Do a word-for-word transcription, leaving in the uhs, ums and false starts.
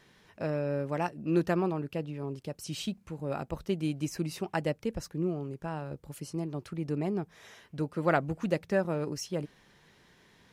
Euh, voilà, notamment dans le cas du handicap psychique, pour euh, apporter des, des solutions adaptées, parce que nous, on n'est pas euh, professionnels dans tous les domaines. Donc euh, voilà, beaucoup d'acteurs euh, aussi à